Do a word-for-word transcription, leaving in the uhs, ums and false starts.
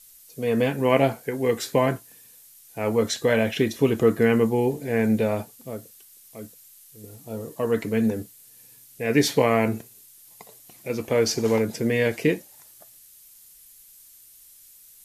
To me, a mountain rider, it works fine. Uh, works great actually. It's fully programmable, and uh, I, I, you know, I, I recommend them. Now this one, as opposed to the one in Tamiya kit,